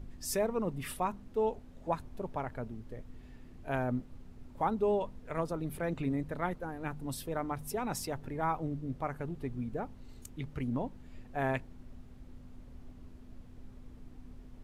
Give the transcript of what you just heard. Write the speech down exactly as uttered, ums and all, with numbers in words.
servono di fatto quattro paracadute. Um, quando Rosalind Franklin entrerà in atmosfera marziana si aprirà un, un paracadute guida, il primo, eh,